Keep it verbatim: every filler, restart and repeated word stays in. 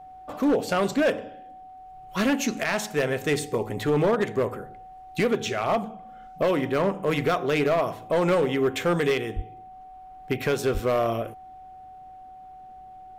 Cool, sounds good. Why don't you ask them if they've spoken to a mortgage broker? Do you have a job? Oh, you don't? Oh, you got laid off. Oh, no, you were terminated because of... Uh,